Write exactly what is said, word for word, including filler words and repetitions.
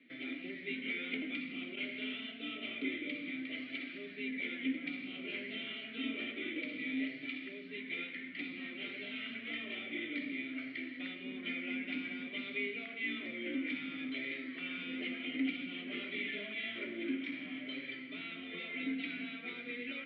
La música abrazando Babilonia, esta música abrazando Babilonia, esta música abrazando Babilonia. Vamos a ablandar a Babilonia una vez más. Vamos a ablandar a Babilonia una vez. Vamos a ablandar a Babilonia.